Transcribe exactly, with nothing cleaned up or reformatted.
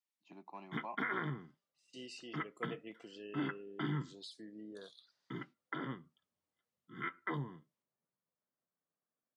Tu le connais ou pas? Si, si, je le connais vu que j'ai, j'ai suivi... Euh...